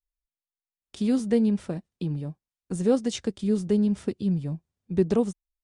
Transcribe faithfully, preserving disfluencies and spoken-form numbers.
Кьюз де нимфе им'ю. Звездочка Кьюз де нимфе им'ю. Бедров